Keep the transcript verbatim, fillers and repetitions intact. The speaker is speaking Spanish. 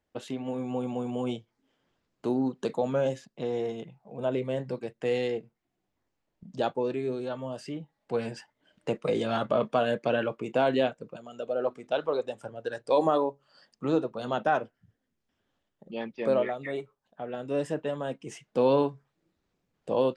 así muy, muy, muy, muy... Tú te comes eh, un alimento que esté ya podrido, digamos así, pues te puede llevar para, para, para el hospital ya, te puede mandar para el hospital porque te enfermas del estómago, incluso te puede matar. Ya entiendo. Pero hablando, ahí, hablando de ese tema de que si todo, todo